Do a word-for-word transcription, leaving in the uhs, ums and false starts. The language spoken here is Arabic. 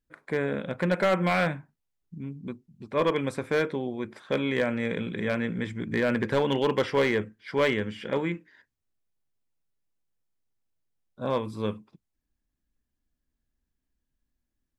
اكنك قاعد معاه. بت- بتقرب المسافات وبتخلي يعني يعني مش ب- يعني بتهون الغربة شوية شوية مش قوي. اه بالظبط.